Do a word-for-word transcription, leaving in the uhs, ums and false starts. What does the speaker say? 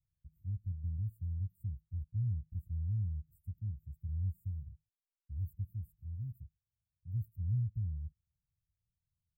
Это белесое лицо вплотную прислоненное к стеклу со стороны сада. Не вскочив с кровати, гость моментально